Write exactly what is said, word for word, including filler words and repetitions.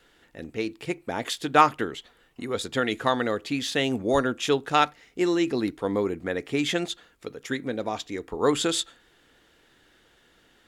and paid kickbacks to doctors. U S Attorney Carmen Ortiz saying Warner Chilcott illegally promoted medications for the treatment of osteoporosis.